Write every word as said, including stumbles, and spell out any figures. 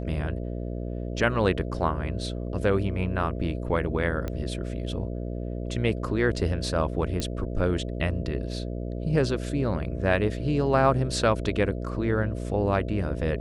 man generally declines, although he may not be quite aware of his refusal, to make clear to himself what his proposed end is. He has a feeling that if he allowed himself to get a clear and full idea of it,